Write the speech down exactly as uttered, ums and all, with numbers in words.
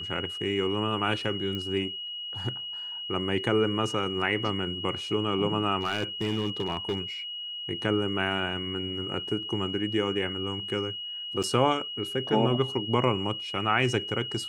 مش عارف ايه، يقول لهم انا معايا شامبيونز ليج. لما يكلم مثلا لعيبة من برشلونة يقول لهم انا معايا اتنين وانتوا معكمش. يتكلم مع من اتلتيكو مدريد يقعد يعمل لهم كده. بس هو الفكرة ان هو هو بيخرج بره الماتش. انا عايزك تركز